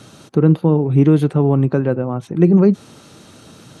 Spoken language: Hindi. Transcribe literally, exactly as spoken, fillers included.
तुरंत वो हीरो जो था वो निकल जाता है वहाँ से। लेकिन वही